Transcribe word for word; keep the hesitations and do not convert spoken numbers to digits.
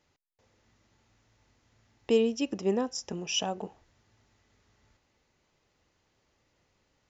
перейди к двенадцатому шагу